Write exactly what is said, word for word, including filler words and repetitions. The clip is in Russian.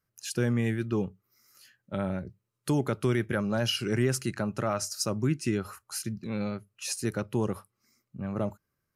Что я имею в виду? То, который прям, знаешь, резкий контраст в событиях, в числе которых в рамках